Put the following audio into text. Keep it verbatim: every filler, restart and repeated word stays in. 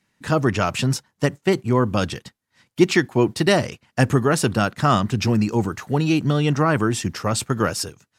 coverage options that fit your budget. Get your quote today at Progressive dot com to join the over twenty-eight million drivers who trust Progressive.